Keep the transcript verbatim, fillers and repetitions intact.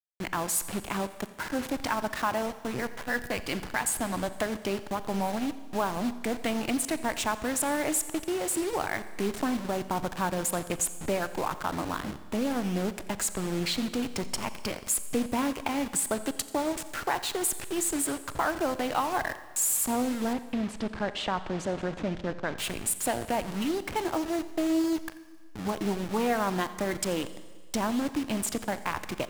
else pick out the perfect avocado for your perfect impress them on the third date guacamole? Well, good thing Instacart shoppers are as picky as you are. They find ripe avocados like it's their guac on the line. They are milk expiration date detectives. They bag eggs like the twelve precious pieces of cargo they are. So let Instacart shoppers overthink your groceries so that you can overthink what you'll wear on that third date. Download the Instacart app to get